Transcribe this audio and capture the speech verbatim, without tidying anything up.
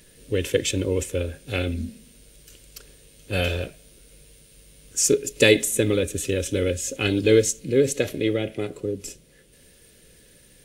weird fiction author, um, uh, so dates similar to C S Lewis, and Lewis Lewis definitely read backwards.